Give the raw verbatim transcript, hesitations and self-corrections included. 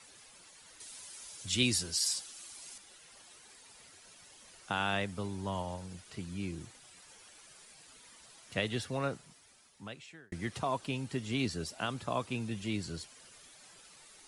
Jesus, I belong to you. Okay, just want to make sure you're talking to Jesus. I'm talking to Jesus.